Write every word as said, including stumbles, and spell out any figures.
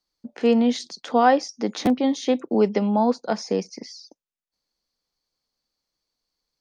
Finished twice the championship with the most assists.